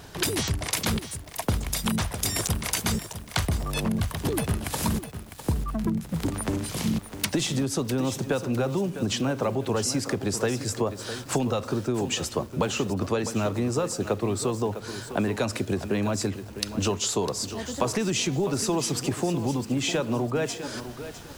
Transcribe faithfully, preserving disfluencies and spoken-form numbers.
В тысяча девятьсот девяносто пятом году начинает работу российское представительство Фонда «Открытое общество», большой благотворительной организации, которую создал американский предприниматель Джордж Сорос. В последующие годы Соросовский фонд будут нещадно ругать